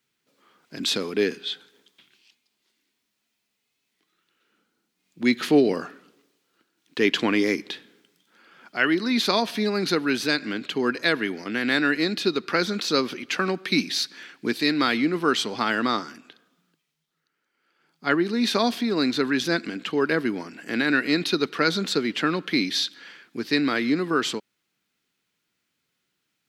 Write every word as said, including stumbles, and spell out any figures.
And so it is. Week four, day twenty-eight. I release all feelings of resentment toward everyone and enter into the presence of eternal peace within my universal higher mind. I release all feelings of resentment toward everyone and enter into the presence of eternal peace within my universal